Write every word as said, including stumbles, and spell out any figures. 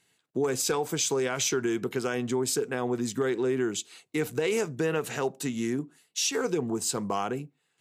Boy, selfishly, I sure do, because I enjoy sitting down with these great leaders. If they have been of help to you, share them with somebody.